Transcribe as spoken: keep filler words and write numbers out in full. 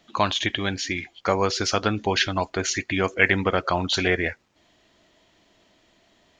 constituency covers the southern portion of the City of Edinburgh council area.